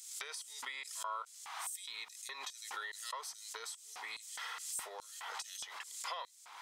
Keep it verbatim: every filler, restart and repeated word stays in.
this will be our feed into the greenhouse, and this will be for attaching to a pump.